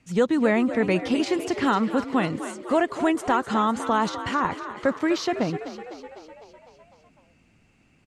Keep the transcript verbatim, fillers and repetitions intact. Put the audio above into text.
you'll be wearing for vacations to come with Quince. Go to quince dot com slash pack for free shipping.